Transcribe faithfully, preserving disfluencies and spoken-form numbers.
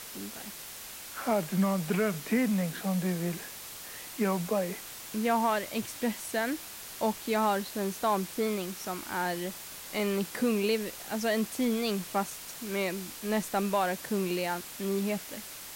Har du någon drömtidning som du vill jobba i? Jag har Expressen och jag har Svensk Damtidning som är en kunglig, alltså en tidning fast med nästan bara kungliga nyheter.